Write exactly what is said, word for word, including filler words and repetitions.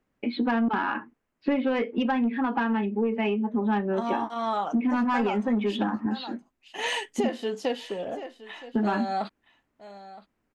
也是斑马，所以说一般你看到斑马，你不会在意它头上有没有角，哦、你看到它的颜色你就知道它是。确实，确实，确实，确实，对吧？嗯。